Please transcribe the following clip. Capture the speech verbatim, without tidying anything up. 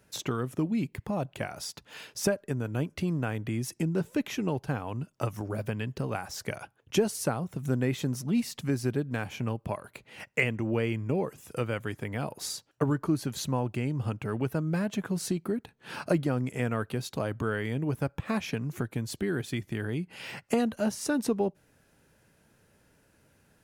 Monster of the Week podcast, set in the nineteen nineties in the fictional town of Revenant, Alaska, just south of the nation's least visited national park, and way north of everything else. A reclusive small game hunter with a magical secret, a young anarchist librarian with a passion for conspiracy theory, and a sensible